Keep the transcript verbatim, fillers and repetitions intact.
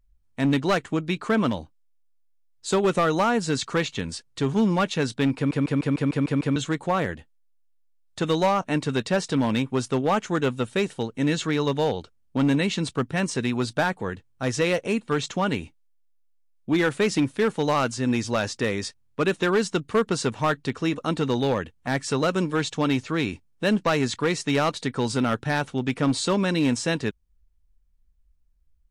and neglect would be criminal. So with our lives as Christians, to whom much has been com com com com com com com com is required. To the law and to the testimony was the watchword of the faithful in Israel of old, when the nation's propensity was backward, Isaiah eight verse twenty. We are facing fearful odds in these last days, but if there is the purpose of heart to cleave unto the Lord, Acts eleven verse twenty-three, then by His grace the obstacles in our path will become so many incentive